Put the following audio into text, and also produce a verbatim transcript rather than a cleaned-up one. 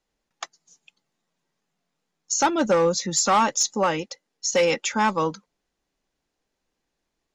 Some of those who saw its flight say it traveled